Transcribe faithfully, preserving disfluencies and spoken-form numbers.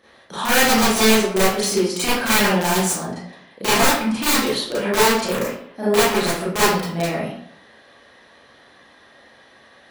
The horrible disease of leprosy is too common in Iceland. It is not contagious, but hereditary, and lepers are forbidden to marry.